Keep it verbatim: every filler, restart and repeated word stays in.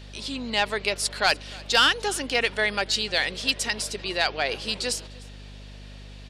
He never gets crud. John doesn't get it very much either, and he tends to be that way. He just